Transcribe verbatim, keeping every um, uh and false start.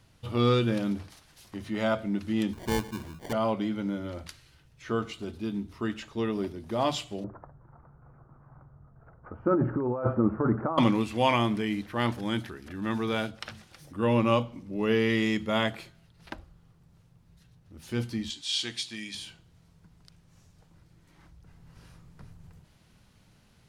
childhood, and if you happen to be in church as a child, even in a church that didn't preach clearly the gospel, a Sunday school lesson was pretty common. It was one on the triumphal entry. Do you remember that? Growing up way back in the fifties, sixties.